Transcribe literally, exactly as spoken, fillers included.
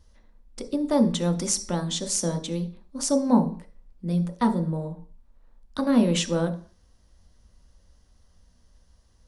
The inventor of this branch of surgery was a monk named Avonmore, an Irish word